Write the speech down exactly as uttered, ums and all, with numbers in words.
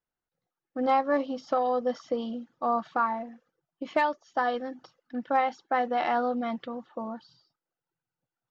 Whenever he saw the sea or fire, he felt silent, impressed by their elemental force.